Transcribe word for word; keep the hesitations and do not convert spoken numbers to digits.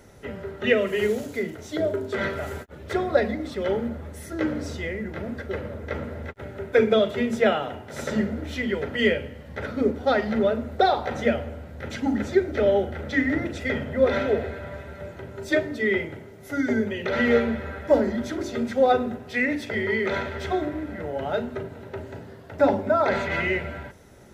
要留给将军的。招揽英雄，思贤如渴。等到天下形势有变，特派一员大将出荆州，直取渊洛。将军自领兵，北出行川，直取冲原。到那时，